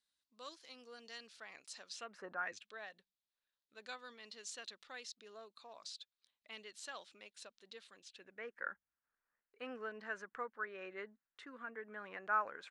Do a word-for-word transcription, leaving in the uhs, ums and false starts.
Both England and France have subsidized bread. The government has set a price below cost, and itself makes up the difference to the baker. England has appropriated two hundred million dollars